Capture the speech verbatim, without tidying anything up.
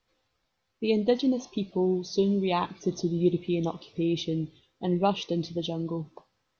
The indigenous people soon reacted to the European occupation and rushed into the jungle.